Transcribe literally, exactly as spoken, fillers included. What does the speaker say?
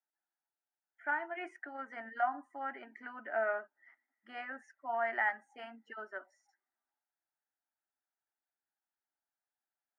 Primary schools in Longford include uh, Gaelscoil and Saint Joseph's.